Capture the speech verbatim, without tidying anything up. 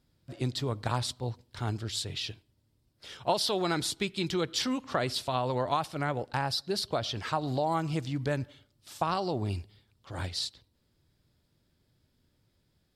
into a gospel conversation. Also, when I'm speaking to a true Christ follower, often I will ask this question: how long have you been following Christ?